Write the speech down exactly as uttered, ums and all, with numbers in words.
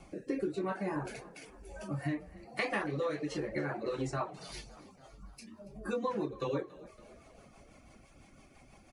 tích cực trước mắt khách hàng. Okay. Cách làm của tôi, tôi chia sẻ cách làm của tôi như sau. Cứ mỗi buổi tối